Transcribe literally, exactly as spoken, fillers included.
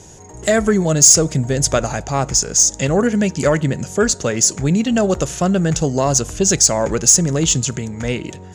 Everyone is so convinced by the hypothesis. In order to make the argument in the first place, we need to know what the fundamental laws of physics are where the simulations are being made.